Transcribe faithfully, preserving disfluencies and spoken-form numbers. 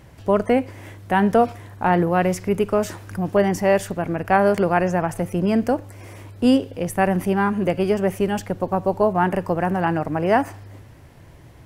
transporte, tanto a lugares críticos como pueden ser supermercados, lugares de abastecimiento, y estar encima de aquellos vecinos que poco a poco van recobrando la normalidad.